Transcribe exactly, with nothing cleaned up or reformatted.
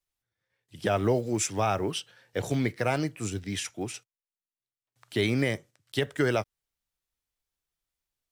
για λόγους βάρους έχουν μικράνει τους δίσκους και είναι και πιο ελαφρύ